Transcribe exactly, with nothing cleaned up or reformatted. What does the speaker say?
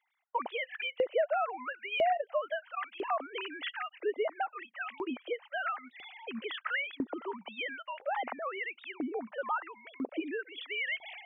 Und jetzt geht es ja darum, wer soll das Amt haben im Staatspräsident Napolitano ist jetzt daran, in Gesprächen zu sondieren, ob eine neue Regierung unter Mario Monti möglich wäre.